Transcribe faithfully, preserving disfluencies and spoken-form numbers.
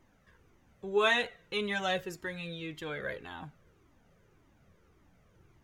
What in your life is bringing you joy right now?